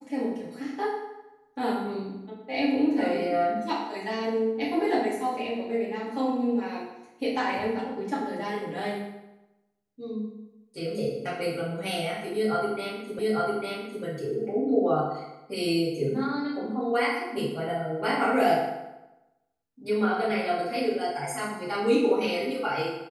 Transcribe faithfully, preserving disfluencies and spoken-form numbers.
theo một kiểu khác á. Ừm, thế em cũng phải, ờ, quý trọng thời gian. Em không biết là về sau thì em có về Việt Nam không, nhưng mà hiện tại em khá là quý trọng thời gian ở đây. Ừm. Chị cũng vậy, đặc biệt là mùa hè á, kiểu như ở Việt Nam thì như ở Việt Nam thì mình kiểu bốn mùa, thì kiểu nó nó cũng không quá khác biệt, gọi là quá rõ rệt. Nhưng mà ở bên này là mình thấy được là tại sao người ta quý mùa hè đến như vậy.